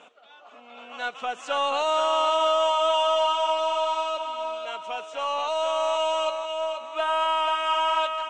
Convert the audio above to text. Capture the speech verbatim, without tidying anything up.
نفسات نفسات